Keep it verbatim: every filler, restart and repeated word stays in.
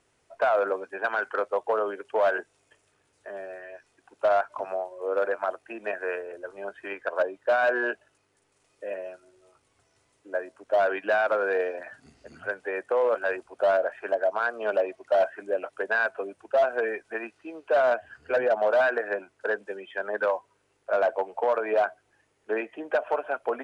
claro, lo que se llama el protocolo virtual. Eh, diputadas como Dolores Martínez de la Unión Cívica Radical, eh, la diputada Vilar de El Frente de Todos, la diputada Graciela Camaño, la diputada Silvia Los Penato, diputadas de, de distintas, Flavia Morales del Frente Misionero para la Concordia, de distintas fuerzas políticas